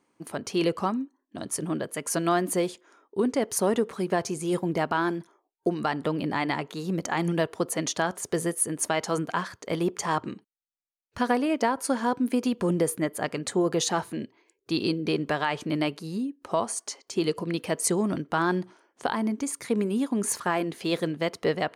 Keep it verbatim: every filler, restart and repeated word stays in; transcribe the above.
von Telekom neunzehnhundertsechsundneunzig und der Pseudoprivatisierung der Bahn, Umwandlung in eine A G mit hundert Prozent Staatsbesitz in zweitausendacht erlebt haben. Parallel dazu haben wir die Bundesnetzagentur geschaffen, die in den Bereichen Energie, Post, Telekommunikation und Bahn für einen diskriminierungsfreien, fairen Wettbewerb